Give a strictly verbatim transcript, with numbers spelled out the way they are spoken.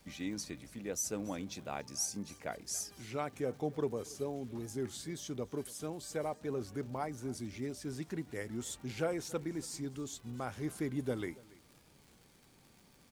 Exigência de filiação a entidades sindicais. Já que a comprovação do exercício da profissão será pelas demais exigências e critérios já estabelecidos na referida lei.